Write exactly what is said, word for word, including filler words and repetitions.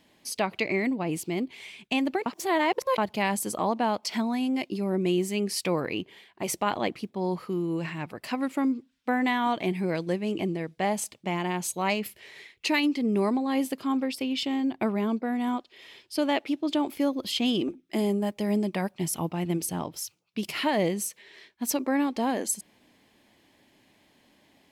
Doctor Erin Wiseman, and the Birdside podcast is all about telling your amazing story. I spotlight people who have recovered from burnout and who are living in their best badass life, trying to normalize the conversation around burnout so that people don't feel shame and that they're in the darkness all by themselves, because that's what burnout does.